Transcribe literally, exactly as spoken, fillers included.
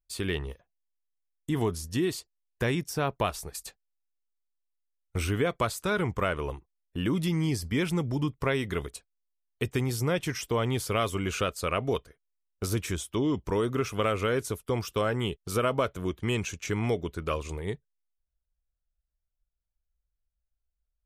селения. И вот здесь таится опасность. Живя по старым правилам, люди неизбежно будут проигрывать. Это не значит, что они сразу лишатся работы. Зачастую проигрыш выражается в том, что они зарабатывают меньше, чем могут и должны,